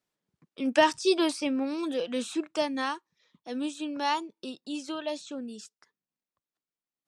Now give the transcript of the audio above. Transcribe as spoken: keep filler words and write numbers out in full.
Une partie de ces mondes, le sultanat, est musulmane et isolationniste.